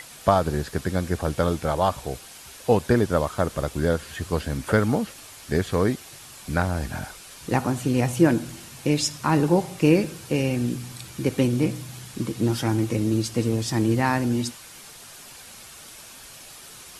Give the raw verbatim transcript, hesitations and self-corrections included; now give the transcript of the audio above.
padres que tengan que faltar al trabajo o teletrabajar para cuidar a sus hijos enfermos, de eso hoy nada de nada. La conciliación es algo que eh, depende de, no solamente del Ministerio de Sanidad, del Ministerio